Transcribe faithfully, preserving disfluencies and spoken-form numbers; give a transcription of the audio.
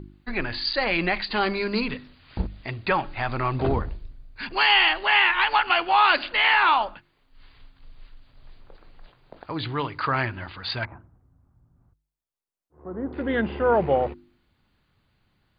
you're going to say next time you need it. And don't have it on board. Wah, wah, I want my watch now! I was really crying there for a second. For these to be insurable,